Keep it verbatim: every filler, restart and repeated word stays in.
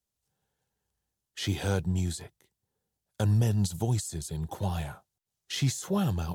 She heard music and men's voices in choir. She swam out